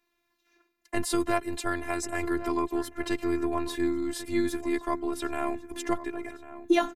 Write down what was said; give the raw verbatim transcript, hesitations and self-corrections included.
And so that in turn has angered the locals, particularly the ones whose views of the Acropolis are now obstructed, I guess. Yeah.